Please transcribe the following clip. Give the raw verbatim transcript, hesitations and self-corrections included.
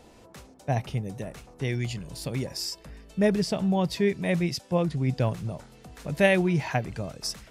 back in the day, the original. So yes, maybe there's something more to it, maybe it's bugged, we don't know. But there we have it, guys.